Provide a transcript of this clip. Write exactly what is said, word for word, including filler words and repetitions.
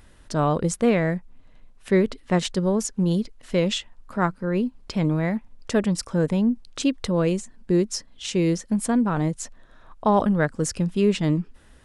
All is there: fruit, vegetables, meat, fish, crockery, tinware, children's clothing, cheap toys, boots, shoes, and sunbonnets, all in reckless confusion.